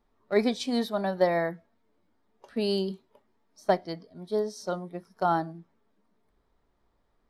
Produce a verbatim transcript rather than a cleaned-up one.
or you could choose one of their pre-selected images. So I'm going to click on